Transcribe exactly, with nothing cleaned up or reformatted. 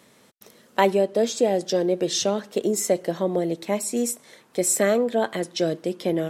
و یادداشتی از جانب شاه که این سکه ها مال کسی است که سنگ را از جاده کنار